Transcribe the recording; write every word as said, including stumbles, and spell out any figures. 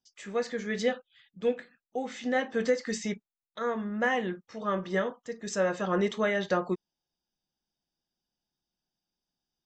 Tu vois ce que je veux dire? Donc, au final, peut-être que c'est un mal pour un bien. Peut-être que ça va faire un nettoyage d'un côté.